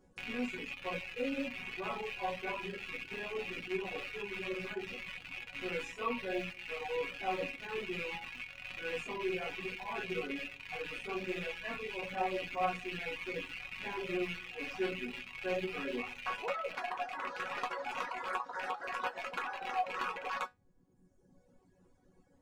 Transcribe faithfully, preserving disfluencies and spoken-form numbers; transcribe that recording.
Excuses of any level of government to fail to deal with human motivation. There is something that will locality can do. There is something that we are doing. And it is something that every locality across the United States can do and should do. Thank you very much.